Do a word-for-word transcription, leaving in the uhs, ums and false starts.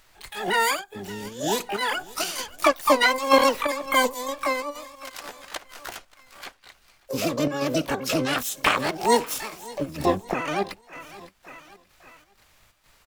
Tak se na ně rychle podívej. Jedeme vytoužená stavnice. Kde pak?